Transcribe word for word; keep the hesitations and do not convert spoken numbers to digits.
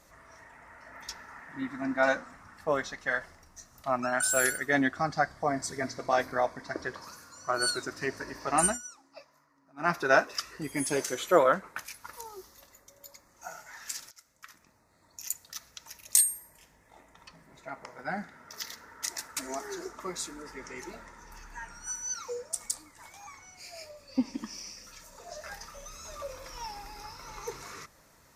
You even got it fully secure on there. So again, your contact points against the bike are all protected by those bits of tape that you put on there. And then after that, you can take your stroller strap over there. You want to of course remove your baby.